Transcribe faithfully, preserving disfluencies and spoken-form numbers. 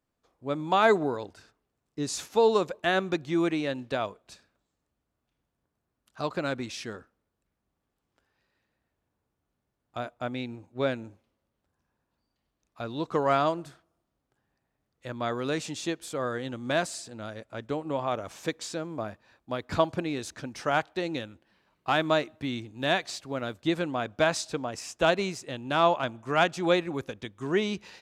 when my world is full of ambiguity and doubt, how can I be sure? I, I mean, when I look around and my relationships are in a mess and I, I don't know how to fix them, my, my company is contracting and I might be next when I've given my best to my studies and now I'm graduated with a degree